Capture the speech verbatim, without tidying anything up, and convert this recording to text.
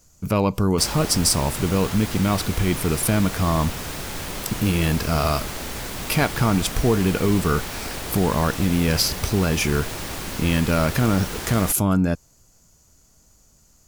developer was Hudson Soft, who developed Mickey Mouse Capade for the Famicom, and uh, Capcom just ported it over for our N E S pleasure. And kind of kind of fun that